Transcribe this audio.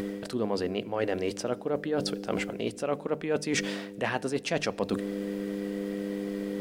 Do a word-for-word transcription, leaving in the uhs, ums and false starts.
Tudom, az egy né- majdnem négyszer akkora piac, vagy talán most már négyszer akkora piac is, de hát azért cseh csapatok